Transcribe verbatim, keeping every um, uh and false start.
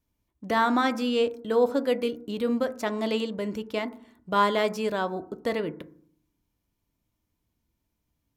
ദാമാജിയെ ലോഹഗഡിൽ ഇരുമ്പ് ചങ്ങലയിൽ ബന്ധിക്കാൻ ബാലാജി റാവു ഉത്തരവിട്ടു.